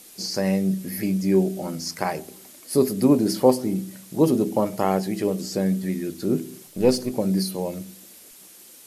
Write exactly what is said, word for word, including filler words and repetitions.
send video on Skype. So to do this, firstly, go to the contacts which you want to send video to. Just click on this one